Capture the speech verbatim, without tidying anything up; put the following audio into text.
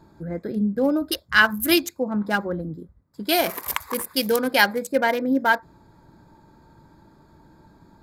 है, तो इन दोनों की एवरेज को हम क्या बोलेंगे, ठीक है? तो इसकी दोनों के एवरेज के बारे में ही बात